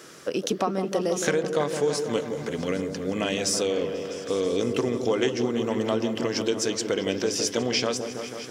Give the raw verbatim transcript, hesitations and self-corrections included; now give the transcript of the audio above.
echipamentele? Cred că a fost, în primul rând, una e să, într-un colegiu uninominal dintr-un județ, să experimentezi sistemul și asta